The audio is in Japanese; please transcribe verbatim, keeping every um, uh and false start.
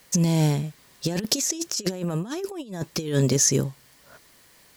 ねえ、やる気スイッチが今迷子になっているんですよ。